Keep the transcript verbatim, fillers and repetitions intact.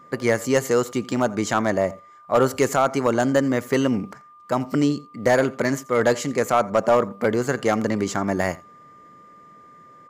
की हैसियत से उसकी कीमत भी शामिल है और उसके साथ ही वो लंदन में film company Daryl Prince production के साथ बतौर प्रोड्यूसर की आमदनी भी शामिल है।